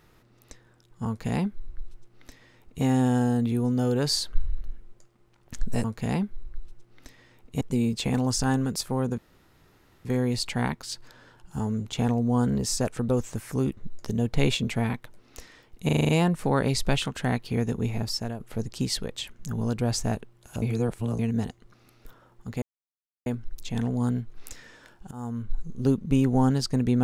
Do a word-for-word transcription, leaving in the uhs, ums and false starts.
Okay. And you will notice that, okay, in the channel assignments for the various tracks, um, channel one is set for both the flute, the notation track, and for a special track here that we have set up for the key switch. And we'll address that uh, here, there in a minute. Okay, channel one. Um, loop B one is going to be